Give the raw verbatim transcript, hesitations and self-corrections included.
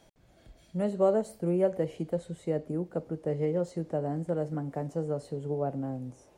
No és bo destruir el teixit associatiu que protegeix els ciutadans de les mancances dels seus governants.